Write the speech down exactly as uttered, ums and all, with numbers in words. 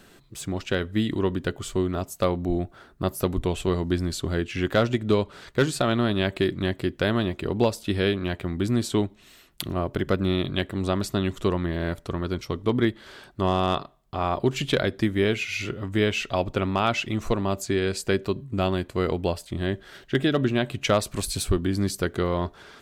si môžete aj vy urobiť takú svoju nadstavbu, nadstavbu toho svojho biznisu, hej. Čiže každý, kto, každý sa venuje nejakej, nejakej téme, nejakej oblasti, hej, nejakému biznisu, a prípadne nejakému zamestnaniu, v ktorom je, v ktorom je ten človek dobrý. No a A určite aj ty vieš, vieš, alebo teda máš informácie z tejto danej tvojej oblasti, hej. Čiže keď robíš nejaký čas proste svoj biznis, tak uh,